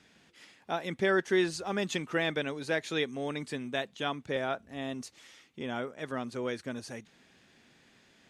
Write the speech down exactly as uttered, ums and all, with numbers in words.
Uh, Imperatriz, I mentioned Cranbourne. It was actually at Mornington, that jump out, and, you know, everyone's always going to say